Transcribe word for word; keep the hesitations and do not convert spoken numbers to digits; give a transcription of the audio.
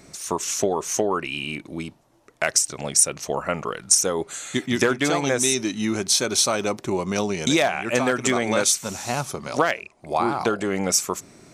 for four forty, we accidentally said four hundred. So you're, they're you're doing telling this, me that you had set aside up to a million. Yeah, and, you're and they're doing about less this, than half a million. Right. Wow. They're doing this for